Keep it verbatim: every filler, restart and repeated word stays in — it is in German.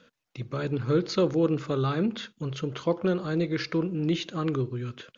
Die beiden Hölzer wurden verleimt und zum Trocknen einige Stunden nicht angerührt.